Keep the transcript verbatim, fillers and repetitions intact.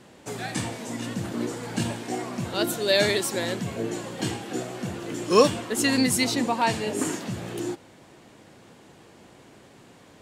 That's hilarious, man. Huh? Let's see the musician behind this.